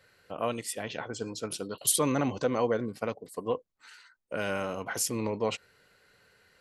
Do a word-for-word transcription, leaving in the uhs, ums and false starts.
اه نفسي اعيش احداث المسلسل ده، خصوصا ان انا مهتم قوي بعلم الفلك والفضاء. أه بحس ان الموضوع